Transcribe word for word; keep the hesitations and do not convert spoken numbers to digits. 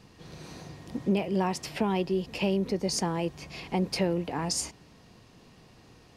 Last Friday came to the site and told us